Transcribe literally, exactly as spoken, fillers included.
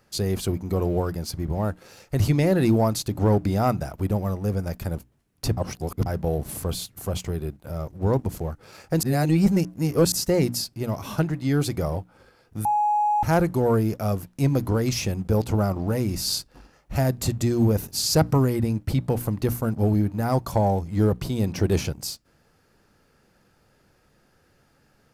safe so we can go to war against the people who aren't. And humanity wants to grow beyond that. We don't want to live in that kind of typical Bible frustrated uh, world before. And now, even the, the United States, you know, a hundred years ago, the category of immigration built around race had to do with separating people from different, what we would now call European traditions.